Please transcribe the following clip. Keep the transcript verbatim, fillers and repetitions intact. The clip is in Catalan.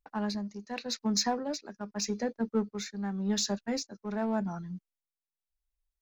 a les entitats responsables la capacitat de proporcionar millors serveis de correu anònim.